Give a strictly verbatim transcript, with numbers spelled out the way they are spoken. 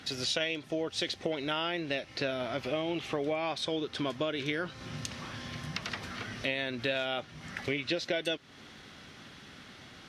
This is the same Ford six point nine that uh, I've owned for a while. I sold it to my buddy here. And uh, we just got done